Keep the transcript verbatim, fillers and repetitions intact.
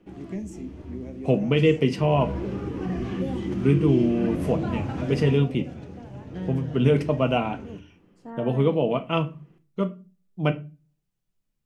ผมไม่ได้ไปชอบฤดูฝนเนี่ยไม่ใช่เรื่องผิดผมเป็นเรื่องธรรมดาแต่บางคนก็บอกว่าอ้าวก็มัน